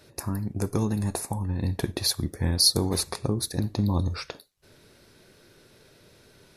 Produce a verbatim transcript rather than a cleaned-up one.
At the time, the building had fallen into disrepair, so was closed and demolished.